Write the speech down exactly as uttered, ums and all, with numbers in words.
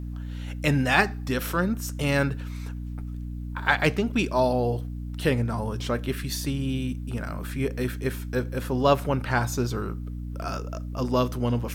And that difference, and I, I think we all can acknowledge, like, if you see, you know, if you if if if, if a loved one passes, or uh, a loved one of a